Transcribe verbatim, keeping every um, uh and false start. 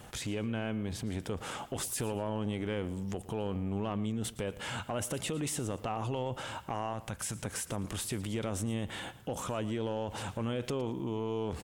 příjemné, myslím, že to oscilovalo někde okolo nula minus pět, ale stačilo, když se zatáhlo a tak se, tak se tam prostě výrazně ochladilo. Ono je to